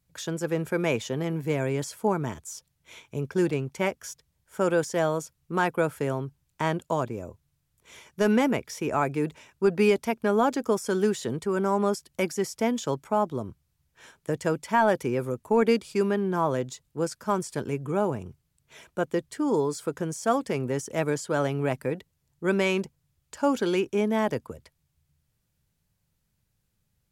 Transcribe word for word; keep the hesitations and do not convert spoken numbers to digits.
sections of information in various formats, including text, photocells, microfilm, and audio. The mimics, he argued, would be a technological solution to an almost existential problem. The totality of recorded human knowledge was constantly growing, but the tools for consulting this ever-swelling record remained totally inadequate.